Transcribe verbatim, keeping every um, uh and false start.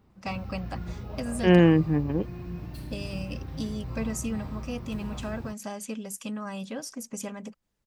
Cae en cuenta. Ese es el truco. Ujú. Eh, y, pero sí, uno como que tiene mucha vergüenza de decirles que no a ellos, que especialmente